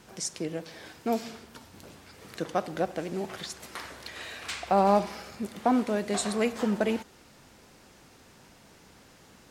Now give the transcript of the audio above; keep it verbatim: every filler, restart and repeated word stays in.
Ir, nu, turpat gatavi nokrist. Uh, pamatojoties uz likumu par